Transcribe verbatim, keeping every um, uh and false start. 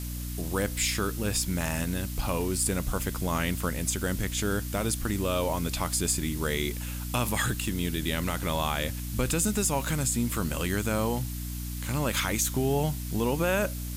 rip shirtless men posed in a perfect line for an Instagram picture, that is pretty low on the toxicity rate of our community, I'm not gonna lie. But doesn't this all kind of seem familiar though? Kind of like high school, a little bit?